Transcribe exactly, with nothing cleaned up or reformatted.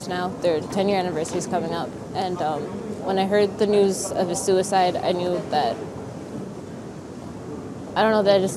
Now their ten-year anniversary is coming up, and um, when I heard the news of his suicide, I knew that, I don't know, that I just